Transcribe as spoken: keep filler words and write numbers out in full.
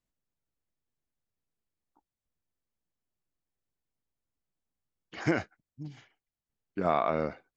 Ja, äh,